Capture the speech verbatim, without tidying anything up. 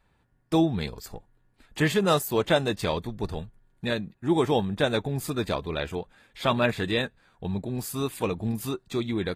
都没有错，只是呢所站的角度不同。那如果说我们站在公司的角度来说，上班时间我们公司付了工资，就意味着